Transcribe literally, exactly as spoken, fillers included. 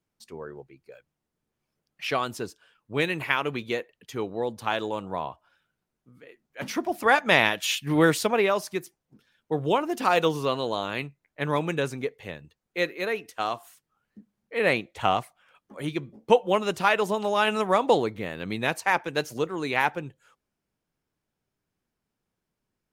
story will be good. Sean says, when and how do we get to a world title on Raw? A triple threat match where somebody else gets, where one of the titles is on the line and Roman doesn't get pinned. It it ain't tough. It ain't tough. He could put one of the titles on the line in the Rumble again. I mean, that's happened. That's literally happened